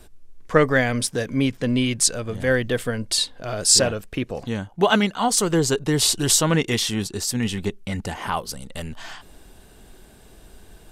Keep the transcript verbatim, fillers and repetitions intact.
programs that meet the needs of a yeah. very different uh, set yeah. of people. Yeah. Well, I mean, also there's a, there's there's so many issues as soon as you get into housing, and